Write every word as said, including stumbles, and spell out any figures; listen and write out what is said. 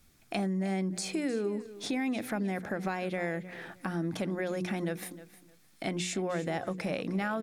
And then two, hearing it from their provider um, can really kind of ensure that, okay, now